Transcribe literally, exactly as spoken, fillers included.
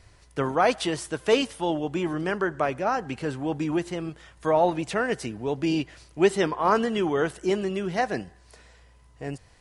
The righteous, the faithful will be remembered by God because we'll be with him for all of eternity. We'll be with him on the new earth, in the new heaven. And